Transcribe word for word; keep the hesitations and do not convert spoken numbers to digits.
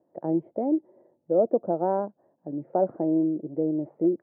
איינשטיין, ואוטו קרא על מפעל חיים בידי נשיא